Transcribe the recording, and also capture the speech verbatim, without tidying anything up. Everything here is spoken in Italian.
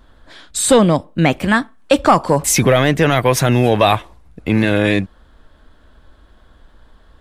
Sono Mecna e Coco. Sicuramente è una cosa nuova in...